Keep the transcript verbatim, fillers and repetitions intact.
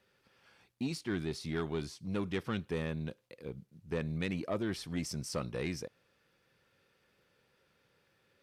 Easter this year was no different than, uh, than many other recent Sundays.